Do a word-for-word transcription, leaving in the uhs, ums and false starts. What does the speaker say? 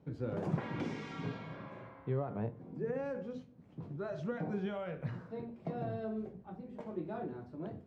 Sorry. You right, mate? Yeah, just let's wreck the joint. I think um, I think we should probably go now, Tommy.